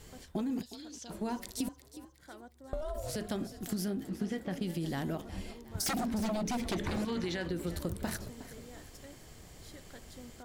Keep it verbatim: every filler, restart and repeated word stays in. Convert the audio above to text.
On aimerait savoir qui vous êtes, en, vous, en, vous êtes arrivé là. Alors, si vous pouvez nous dire quelques mots déjà de votre parcours.